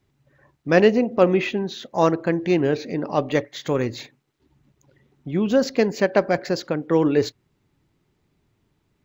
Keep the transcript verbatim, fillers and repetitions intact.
Managing permissions on containers in object storage. Users can set up access control lists